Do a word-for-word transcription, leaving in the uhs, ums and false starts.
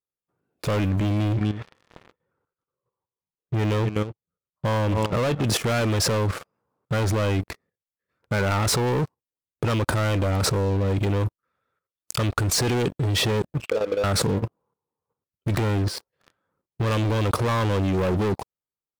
Started to be me. You know? You know? Um, I like to describe myself as like an asshole, but I'm a kind asshole, like, you know? I'm considerate and shit, but I'm an asshole. Because when I'm gonna clown on you, I will